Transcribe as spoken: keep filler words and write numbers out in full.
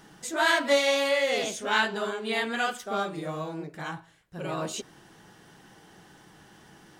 Wyszła, wyszła do mnie mroczkowionka, prosi.